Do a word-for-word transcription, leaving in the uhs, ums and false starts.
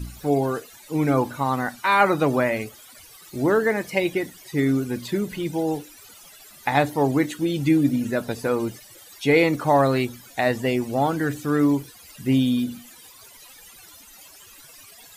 for Uno Connor out of the way, we're going to take it to the two people as for which we do these episodes, Jay and Carly, as they wander through the